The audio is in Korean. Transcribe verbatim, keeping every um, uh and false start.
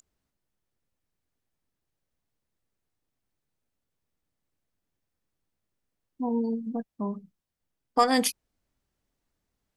어, 맞죠. 저는